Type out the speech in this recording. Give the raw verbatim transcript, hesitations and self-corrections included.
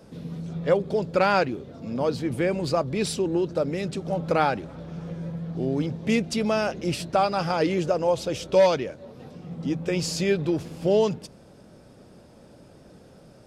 É o contrário, nós vivemos absolutamente o contrário. O impeachment está na raiz da nossa história e tem sido fonte